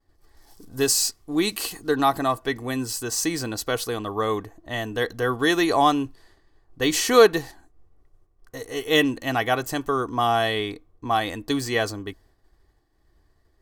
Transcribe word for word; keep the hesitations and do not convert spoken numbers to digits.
this week they're knocking off big wins this season, especially on the road, and they're they're really on. They should, and and I got to temper my my enthusiasm.